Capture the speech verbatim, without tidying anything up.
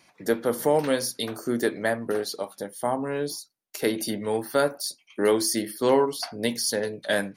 The performers included members of the Farmers, Katie Moffat, Rosie Flores Nixon, and